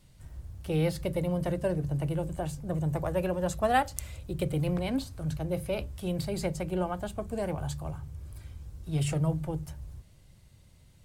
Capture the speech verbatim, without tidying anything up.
que és que tenim un territori de vuitanta-quatre quilòmetres quadrats i que tenim nens doncs, que han de fer quinze i setze quilòmetres per poder arribar a l'escola. I això no ho pot